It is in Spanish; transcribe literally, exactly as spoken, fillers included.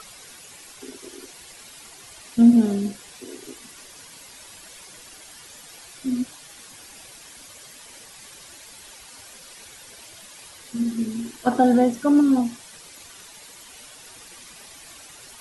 Ujú. Mm. Ujú. O tal vez como